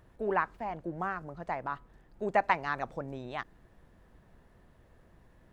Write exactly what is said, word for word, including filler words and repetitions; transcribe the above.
กูรักแฟนกูมากมึงเข้าใจปะกูจะแต่งงานกับคนนี้อ่ะ